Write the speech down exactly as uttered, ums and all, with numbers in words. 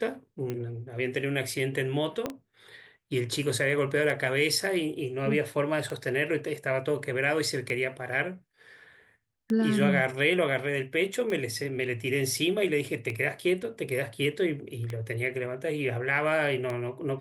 un- habían tenido un accidente en moto y el chico se había golpeado la cabeza y, y no había forma de sostenerlo y te- estaba todo quebrado y se quería parar. Y yo claro. agarré, lo agarré del pecho, me le, se- me le tiré encima y le dije, te quedas quieto, te quedas quieto y, y lo tenía que levantar y hablaba y no, no, no